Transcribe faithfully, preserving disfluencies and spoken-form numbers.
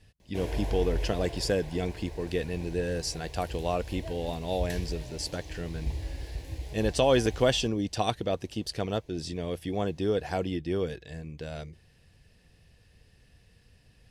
you know, people that are trying, like you said, young people are getting into this, and I talk to a lot of people on all ends of the spectrum, and and it's always the question we talk about that keeps coming up is, you know, if you want to do it, how do you do it? And um,